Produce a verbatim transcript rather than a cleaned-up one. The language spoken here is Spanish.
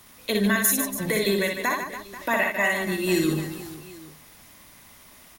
el máximo de libertad para cada individuo.